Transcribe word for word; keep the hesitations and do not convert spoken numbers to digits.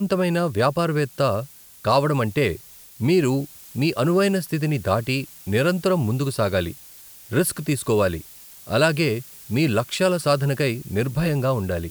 త్తమైన వ్యాపారవేత్త కావడమంటే, మీరు మీ అనువైన స్థితిని దాటి నిరంతరం ముందుకు సాగాలి, రిస్క్ తీసుకోవాలి, అలాగే మీ లక్ష్యాల సాధనకై నిర్భయంగా ఉండాలి.